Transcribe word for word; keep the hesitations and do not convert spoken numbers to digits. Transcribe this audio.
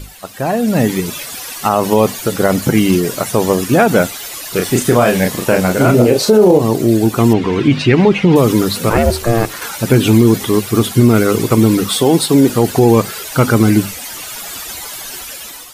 локальная вещь, а вот гран-при особого взгляда, то есть фестивальная крутая награда. Нет, у Волконогова. И тема очень важная, старинская. Опять же, мы вот вспоминали «Утомленных солнцем» Михалкова, как она любит.